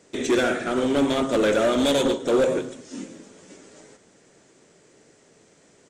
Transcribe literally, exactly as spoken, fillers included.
jiraan xanuunna maanta la yidhaahdo maradu tawahud